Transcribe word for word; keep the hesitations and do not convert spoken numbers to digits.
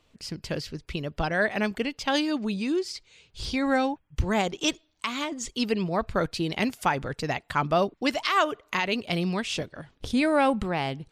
some toast with peanut butter. And I'm going to tell you, we used Hero bread. It adds even more protein and fiber to that combo without adding any more sugar. Hero bread.